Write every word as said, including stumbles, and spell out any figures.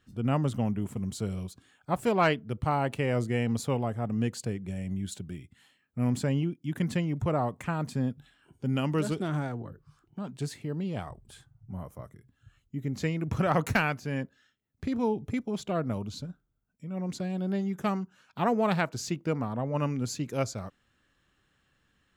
The numbers going to do for themselves. I feel like the podcast game is sort of like how the mixtape game used to be. You know what I'm saying? You you continue to put out content, the numbers... That's are, not how it works. No, just hear me out, motherfucker. You continue to put out content, people people start noticing. You know what I'm saying? And then you come... I don't want to have to seek them out. I want them to seek us out.